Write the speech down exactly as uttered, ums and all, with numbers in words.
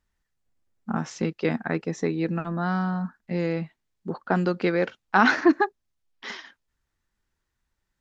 Así que hay que seguir nomás eh, buscando qué ver. Ah,